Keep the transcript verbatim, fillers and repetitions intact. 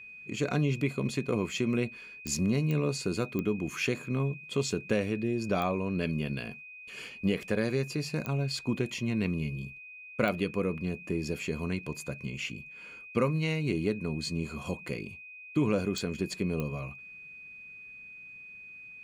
že aniž bychom si toho všimli, změnilo se za tu dobu všechno, co se tehdy zdálo neměnné. Některé věci se ale skutečně nemění. Pravděpodobně ty ze všeho nejpodstatnější. Pro mě je jednou z nich hokej. Tuhle hru jsem vždycky miloval.